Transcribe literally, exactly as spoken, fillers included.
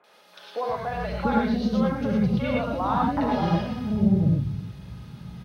Former President Carter's historic trip to Cuba live at eleven.